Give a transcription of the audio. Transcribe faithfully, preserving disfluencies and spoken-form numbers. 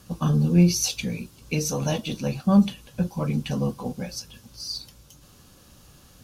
on Louis Street is allegedly haunted, according to local residents.